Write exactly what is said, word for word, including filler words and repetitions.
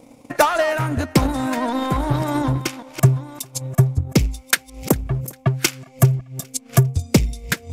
काले रंग तू